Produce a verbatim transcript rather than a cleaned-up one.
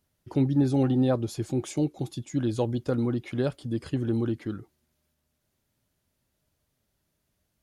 Les combinaisons linéaires de ces fonctions constituent les orbitales moléculaires qui décrivent les molécules.